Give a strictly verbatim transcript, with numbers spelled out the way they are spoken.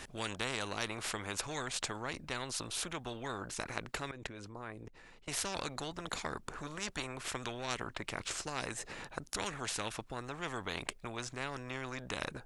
One day, alighting from his horse to write down some suitable words that had come into his mind, he saw a golden carp, who, leaping from the water to catch flies, had thrown herself upon the river bank, and was now nearly dead.